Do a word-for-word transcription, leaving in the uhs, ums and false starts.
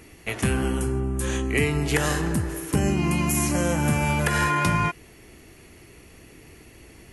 爱的人要分散。